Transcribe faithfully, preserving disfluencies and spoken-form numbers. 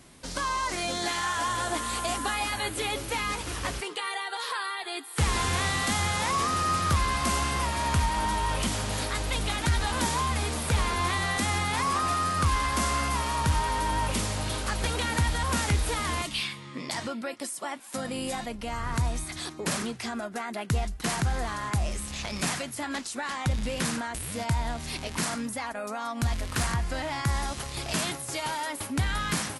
Fall in love. If I ever did that, I think I'd have a heart attack. I think I'd have a heart attack. I think I'd have a heart attack. Never break a sweat for the other guys, but when you come around I get paralyzed. And every time I try to be myself, it comes out wrong like a cry for help. It's just not